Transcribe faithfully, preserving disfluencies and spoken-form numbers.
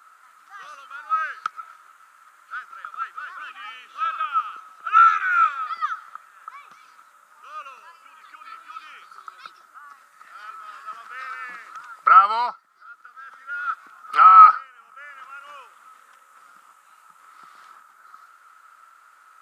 Solo Manuel! Dai Andrea, vai, vai, vai! Guarda! Allora! Solo! Chiudi, chiudi, chiudi! Calma, andava bene! Bravo! Ah!